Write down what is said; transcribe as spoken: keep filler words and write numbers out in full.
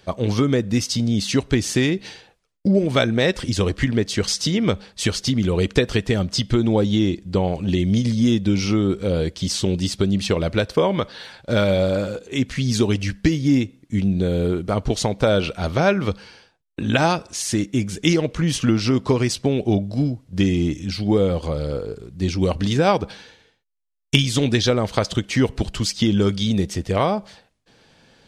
on veut mettre Destiny sur P C. Où on va le mettre? Ils auraient pu le mettre sur Steam. Sur Steam, il aurait peut-être été un petit peu noyé dans les milliers de jeux euh, qui sont disponibles sur la plateforme. Euh, et puis, ils auraient dû payer une, euh, un pourcentage à Valve. Là, c'est ex- et en plus, le jeu correspond au goût des joueurs, euh, des joueurs Blizzard. Et ils ont déjà l'infrastructure pour tout ce qui est login, et cetera.